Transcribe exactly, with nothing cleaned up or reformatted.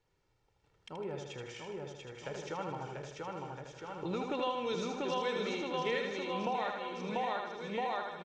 Oh yes, church. Oh yes, church. That's John Mark. That's John Mark. That's John Mark. Luke alone was, Luke alone was with me. Mark, Mark, Mark, Mark.